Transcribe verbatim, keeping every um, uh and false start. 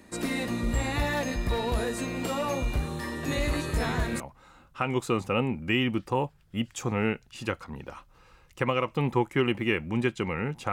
한국 선수단은 내일부터 입촌을 시작합니다. 개막을 앞둔 도쿄올림픽의 문제점을